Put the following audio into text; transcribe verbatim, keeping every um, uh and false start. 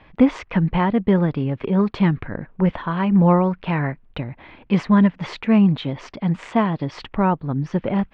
This compatibility of ill temper with high moral character is one of the strangest and saddest problems of ethics.